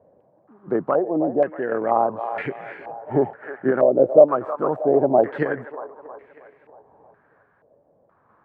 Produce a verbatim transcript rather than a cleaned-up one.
They bite when we get there, Rod. You know, and that's something I still say to my kids.